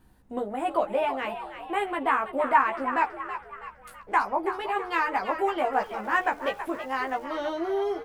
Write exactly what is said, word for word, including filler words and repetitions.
มึงไม่ให้กดได้ยังไงแม่งมาด่ากูด่าถึงแบบด่าว่ากูไม่ทำงานด่าว่ากูเหลวไหลต่อหน้าแบบเด็กฝึกงานอะมึง